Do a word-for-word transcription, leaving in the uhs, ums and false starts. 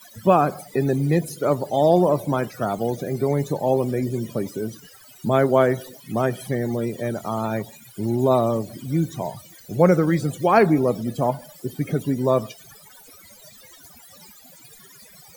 But in the midst of all of my travels and going to all amazing places, my wife, my family, and I love Utah. And one of the reasons why we love Utah is because we love